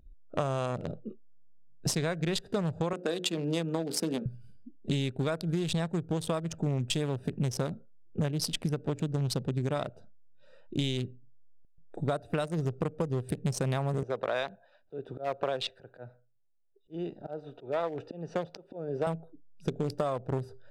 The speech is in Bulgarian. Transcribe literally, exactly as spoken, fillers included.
А, сега грешката на хората е, че ние много съдим. И когато видиш някой по-слабичко момче в фитнеса, нали, всички започват да му се подиграват. И когато влязах за първ път в фитнеса, няма да забравя, той тогава правеше крака. И аз до тогава въобще не съм стъпвал, не знам за какво става въпрос.